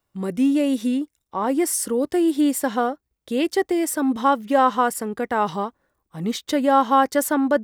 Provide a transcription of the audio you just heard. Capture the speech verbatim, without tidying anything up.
मदीयैः आयस्रोतैः सह के च ते सम्भाव्याः सङ्कटाः, अनिश्चयाः च सम्बद्?